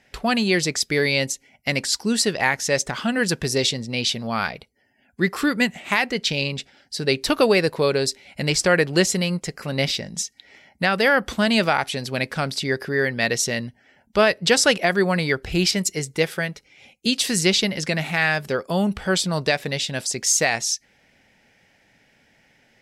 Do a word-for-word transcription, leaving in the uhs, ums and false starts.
twenty years experience, and exclusive access to hundreds of positions nationwide. Recruitment had to change, so they took away the quotas and they started listening to clinicians. Now, there are plenty of options when it comes to your career in medicine, but just like every one of your patients is different, each physician is going to have their own personal definition of success.